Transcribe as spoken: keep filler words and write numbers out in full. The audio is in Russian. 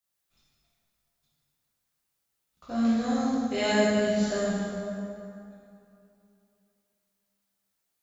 канал пятница